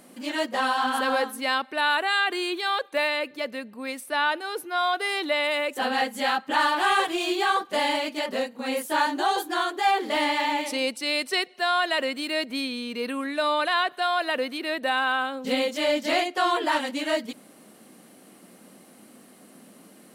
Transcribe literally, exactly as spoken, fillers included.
Ça veut dire plarariantec, y a de guisanos non délec. Ça veut dire plarariantec, y a de guisanos non délec. Tché tché tché tant la redit de di, des roulons la tant la redit de da. Tché tché tché tant la redit de di.